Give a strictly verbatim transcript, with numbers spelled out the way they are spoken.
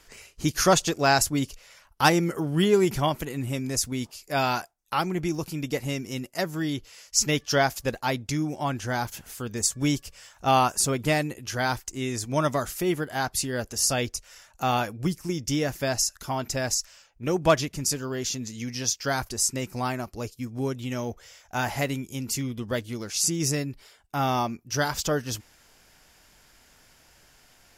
He crushed it last week. I am really confident in him this week. Uh, I'm going to be looking to get him in every snake draft that I do on draft for this week. Uh, so again, Draft is one of our favorite apps here at the site. Uh, weekly D F S contests, no budget considerations. You just draft a snake lineup like you would, you know, uh, heading into the regular season. Um, draft starts just